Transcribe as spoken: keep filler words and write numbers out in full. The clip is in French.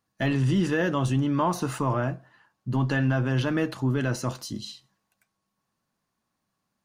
Elle vivait dans une immense forêt dont elle n'avait jamais trouvé la sortie.